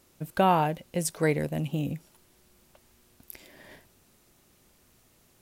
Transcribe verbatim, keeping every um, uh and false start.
of God is greater than he.